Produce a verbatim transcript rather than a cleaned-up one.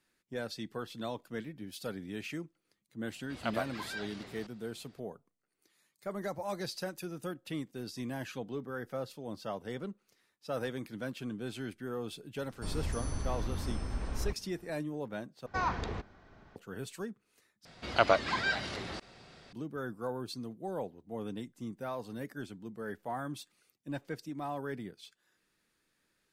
He asked the Personnel Committee to study the issue. Commissioners unanimously indicated their support. Coming up August tenth through the thirteenth is the National Blueberry Festival in South Haven. South Haven Convention and Visitors Bureau's Jennifer Sistrunk tells us the sixtieth annual event, cultural history. How about blueberry growers in the world with more than eighteen thousand acres of blueberry farms in a fifty mile radius.